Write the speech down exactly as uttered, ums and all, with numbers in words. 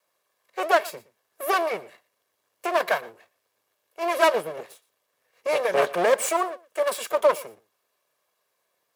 Εντάξει, δεν είναι. Τι να κάνουμε. Είναι για άλλες δουλειές. Είναι να κλέψουν και να σε σκοτώσουν.